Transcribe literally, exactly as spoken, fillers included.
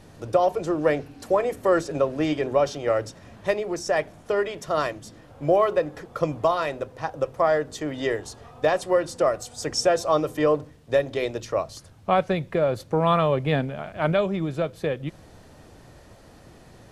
The Dolphins were ranked twenty-first in the league in rushing yards. Henne was sacked thirty times, more than c combined the, pa the prior two years. That's where it starts. Success on the field, then gain the trust. I think uh, Sparano, again, I know he was upset. You